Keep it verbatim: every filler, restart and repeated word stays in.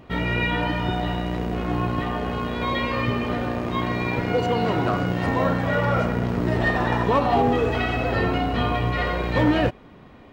What's going on, Doc? What? Oh, yeah.